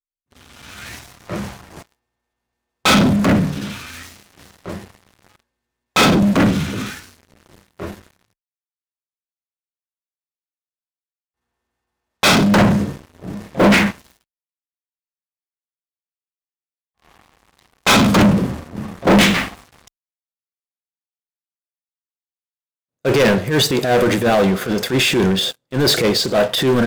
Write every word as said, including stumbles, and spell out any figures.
Again, here's the average value for the three shooters, in this case about two and